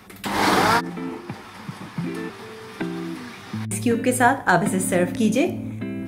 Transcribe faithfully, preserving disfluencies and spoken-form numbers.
इस क्यूब के साथ आप इसे सर्व कीजिए।